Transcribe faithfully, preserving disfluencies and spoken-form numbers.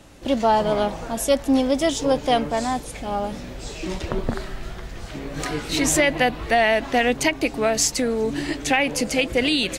Прибавила, а Света не выдержала темпа, она отстала. She said that uh, their tactic was to try to take the lead,